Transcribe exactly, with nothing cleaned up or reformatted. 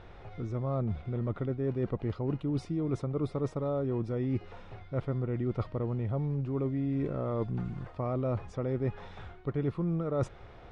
زمان ملمه کړی دی د په پېښور کې اوسي او له سندرو سره سره یو ځایي اف ام ریډیو ته خپرونې هم جوړوي. فعاله سړی دی. په ټلیفون را